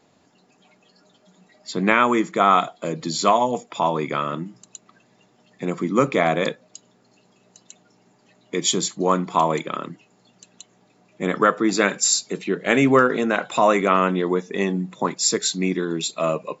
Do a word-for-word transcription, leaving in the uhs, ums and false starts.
So now we've got a dissolved polygon, and if we look at it, it's just one polygon. And it represents, if you're anywhere in that polygon, you're within zero point six meters of a